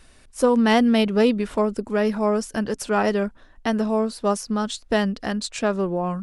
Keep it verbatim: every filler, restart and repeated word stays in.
So men made way before the grey horse and its rider, and the horse was much spent and travel-worn.